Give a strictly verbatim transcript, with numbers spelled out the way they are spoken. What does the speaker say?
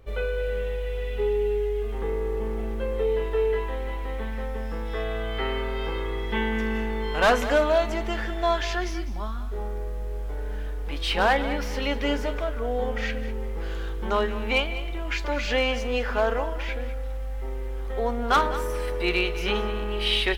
Разгладит их наша зима, печалью следы запороши, но верю, что жизни хорошей у нас впереди еще